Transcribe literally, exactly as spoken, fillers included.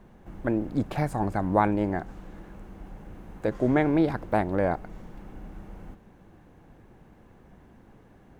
มันอีกแค่สองสามวันเองอะแต่กูแม่งไม่อยากแต่งเลยอะ